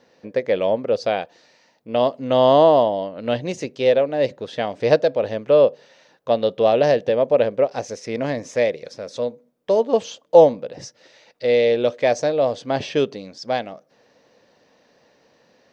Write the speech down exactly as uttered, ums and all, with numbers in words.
que el hombre, o sea, no, no, no es ni siquiera una discusión. Fíjate, por ejemplo, cuando tú hablas del tema, por ejemplo, asesinos en serie, o sea, son todos hombres, eh, los que hacen los mass shootings, bueno,